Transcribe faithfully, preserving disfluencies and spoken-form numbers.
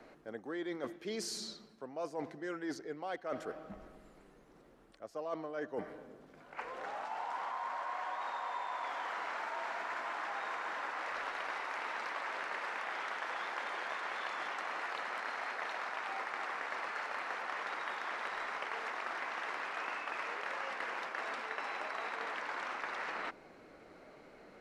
and a greeting of peace from Muslim communities in my country. Assalamu alaikum.